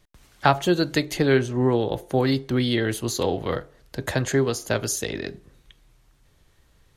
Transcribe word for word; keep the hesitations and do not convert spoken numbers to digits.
After the dictator's rule of forty-three years was over, the country was devastated.